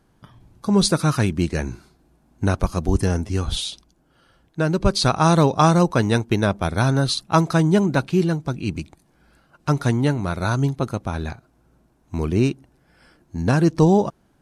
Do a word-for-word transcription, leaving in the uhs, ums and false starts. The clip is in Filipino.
Kumusta ka, kaibigan? Napakabuti ng Diyos, na anupat sa araw-araw Kanyang pinaparanas ang Kanyang dakilang pag-ibig, ang Kanyang maraming pagkapala. Muli, narito